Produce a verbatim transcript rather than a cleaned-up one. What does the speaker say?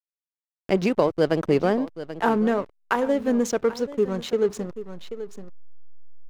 And you both live in Cleveland? Um, no, I live in the suburbs of Cleveland. She lives in Cleveland. She lives in